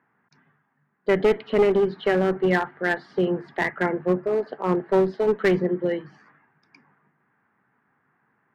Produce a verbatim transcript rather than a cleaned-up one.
The Dead Kennedys Jalopy Opera sings background vocals on Folsom Prison Blues.